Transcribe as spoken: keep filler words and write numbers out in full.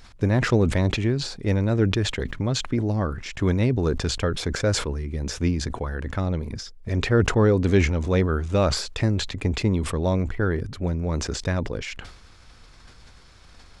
The natural advantages in another district must be large to enable it to start successfully against these acquired economies, and territorial division of labor thus tends to continue for long periods when once established.